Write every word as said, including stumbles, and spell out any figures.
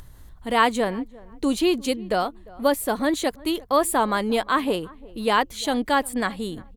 राजन्, तुझी जिद्द व सहनशक्ती असामान्य आहे, यात शंकाच नाही.